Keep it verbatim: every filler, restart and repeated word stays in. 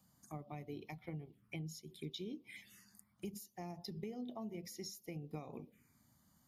or by the acronym N C Q G. It's uh, to build on the existing goal